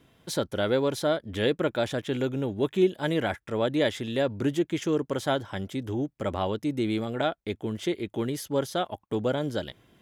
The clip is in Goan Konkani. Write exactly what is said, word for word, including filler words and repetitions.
सतराव्या वर्सा जयप्रकाशाचें लग्न वकील आनी राष्ट्रवादी आशिल्ल्या बृज किशोर प्रसाद हांची धूव प्रभावती देवीवांगडा एकुणशे एकोणीस वर्सा ऑक्टोबरांत जालें.